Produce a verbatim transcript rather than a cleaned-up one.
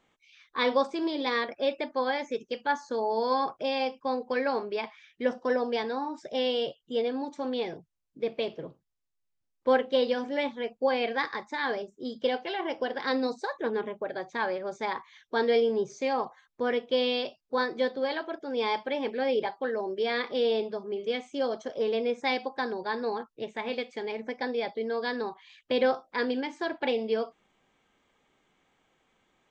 Algo similar, eh, te puedo decir que pasó eh, con Colombia. Los colombianos eh, tienen mucho miedo de Petro, porque ellos les recuerda a Chávez y creo que les recuerda a nosotros, nos recuerda a Chávez, o sea, cuando él inició, porque cuando yo tuve la oportunidad, por ejemplo, de ir a Colombia en dos mil dieciocho, él en esa época no ganó, esas elecciones él fue candidato y no ganó, pero a mí me sorprendió